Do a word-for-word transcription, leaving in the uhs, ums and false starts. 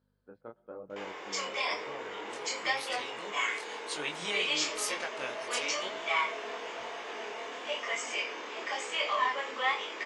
Det sakta och där So in here you set up a table.